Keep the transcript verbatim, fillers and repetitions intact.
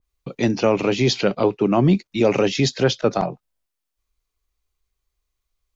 entre el registre autonòmic i el registre estatal.